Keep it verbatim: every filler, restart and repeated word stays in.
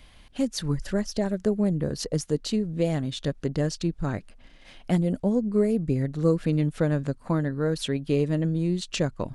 Heads were thrust out of the windows as the two vanished up the dusty pike, and an old graybeard loafing in front of the corner grocery gave an amused chuckle.